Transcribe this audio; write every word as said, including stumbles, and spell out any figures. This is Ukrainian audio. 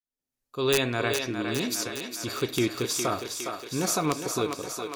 Коли я нарешті вмився і хотів йти в сад, мене саме покликали.